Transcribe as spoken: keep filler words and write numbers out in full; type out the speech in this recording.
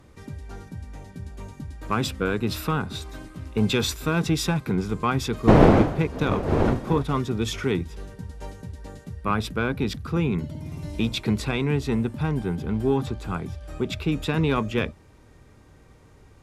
Iceberg is fast. In just thirty seconds, the bicycle can be picked up and put onto the street. Iceberg is clean. Each container is independent and watertight, which keeps any object